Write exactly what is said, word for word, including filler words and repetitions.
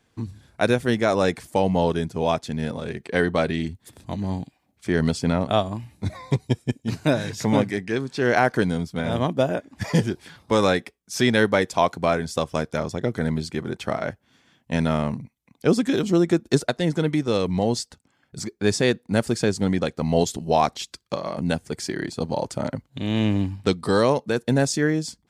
I definitely got like FOMO'd into watching it. Like everybody, FOMO, fear of missing out. Oh, come on, give, give it your acronyms, man. Yeah, my bad. But like seeing everybody talk about it and stuff like that, I was like, okay, let me just give it a try. And um, it was a good, it was really good. It's, I think it's gonna be the most. It's, they say it, Netflix says it's gonna be like the most watched uh, Netflix series of all time. Mm. The girl that in that series,